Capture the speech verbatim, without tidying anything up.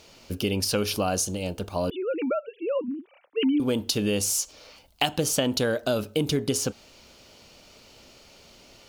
of getting socialized into anthropology. We went to this epicenter of interdisciplinary